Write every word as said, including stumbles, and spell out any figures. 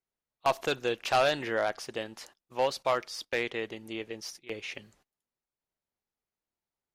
After the "Challenger" accident, Voss participated in the investigation.